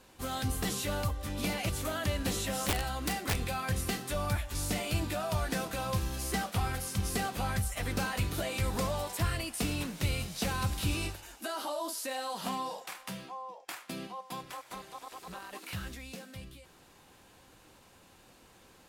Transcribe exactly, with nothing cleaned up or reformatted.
Runs the show, yeah, it's running the show. Selman guards the door, saying go or no go. Sell parts, sell parts, everybody play a role. Tiny team, big job, keep the wholesale whole. Mitochondria make it.